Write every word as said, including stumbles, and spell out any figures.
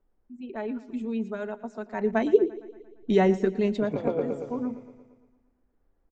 E aí o juiz vai olhar para sua cara e vai rir. E aí seu cliente vai ficar preso por